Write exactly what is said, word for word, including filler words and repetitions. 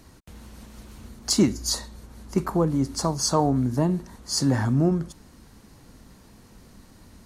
D tidet, tikwal yettaḍsa umdan s lehmum.